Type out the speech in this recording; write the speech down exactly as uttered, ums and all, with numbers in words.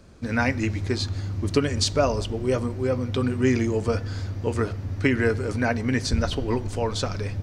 ninety because we've done it in spells, but we haven't we haven't done it really over over a period of, of ninety minutes, and that's what we're looking for on Saturday.